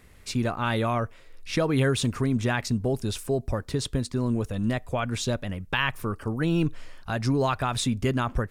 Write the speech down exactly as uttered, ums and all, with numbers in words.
to I R. Shelby Harrison, Kareem Jackson, both as full participants dealing with a neck quadricep and a back for Kareem. Uh, Drew Lock obviously did not